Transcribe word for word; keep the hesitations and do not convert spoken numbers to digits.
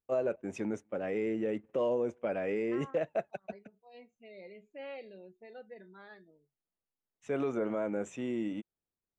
toda la atención es para ella y todo es para ella. Ay, no puede ser, es celos, celos de hermanos. Celos de hermana, sí.